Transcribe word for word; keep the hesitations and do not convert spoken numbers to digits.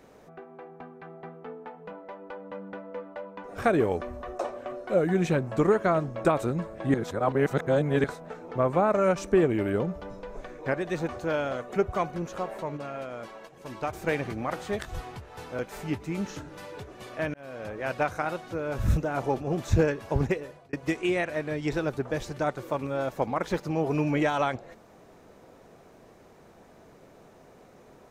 Gerrio, uh, jullie zijn druk aan daten. Hier is er weer vergelijkt. Maar waar uh, spelen jullie om? Ja, dit is het uh, clubkampioenschap van, uh, van dartvereniging Markzicht. Uh, het vier teams. En uh, ja, daar gaat het uh, vandaag om ons, uh, om de, de eer en uh, jezelf de beste darter van, uh, van Markzicht te mogen noemen een jaar lang.